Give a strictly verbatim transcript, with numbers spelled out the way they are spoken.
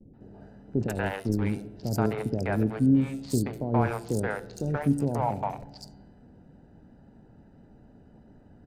Today, as we study together with you, seek by your Spirit to strengthen our hearts.